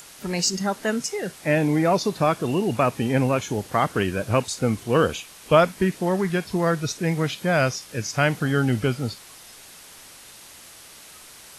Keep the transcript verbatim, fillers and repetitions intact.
information to help them too. And we also talk a little about the intellectual property that helps them flourish. But before we get to our distinguished guests, it's time for your new business.